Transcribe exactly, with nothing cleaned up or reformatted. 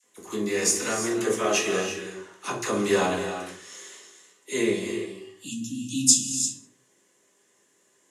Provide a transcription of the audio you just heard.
e quindi è estremamente facile a cambiare. E